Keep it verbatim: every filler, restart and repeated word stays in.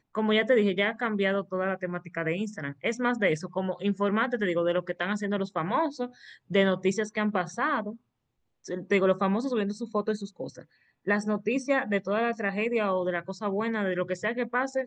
Como ya te dije, ya ha cambiado toda la temática de Instagram. Es más de eso, como informarte, te digo, de lo que están haciendo los famosos, de noticias que han pasado. Te digo, los famosos subiendo sus fotos y sus cosas. Las noticias de toda la tragedia o de la cosa buena, de lo que sea que pase,